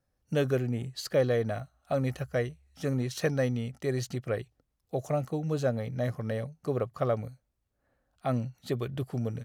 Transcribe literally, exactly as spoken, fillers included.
नोगोरनि स्काइलाइनआ आंनि थाखाय जोंनि चेन्नाईनि टेरेसनिफ्राय अख्रांखौ मोजाङै नायहरनायाव गोब्राब खालामो। आं जोबोद दुखु मोनो।